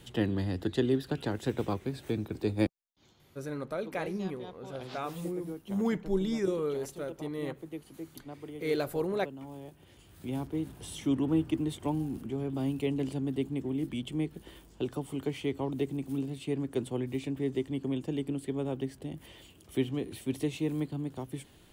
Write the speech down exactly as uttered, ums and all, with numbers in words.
Stand में है। तो चलिए इसका चार्ट सेटअप आपको एक्सप्लेन करते हैं। Se le notaba el cariño, o sea, está muy, muy pulido, está, tiene eh, la fórmula। यहाँ पे शुरू में ही कितने स्ट्रॉन्ग जो है बाइंग कैंडल्स हमें देखने को मिली, बीच में एक हल्का फुल्का शेकआउट देखने को मिला था, शेयर में कंसोलिडेशन फेज देखने को मिला था, लेकिन उसके बाद आप देख सकते हैं फिर में फिर से शेयर में हमें काफ़ी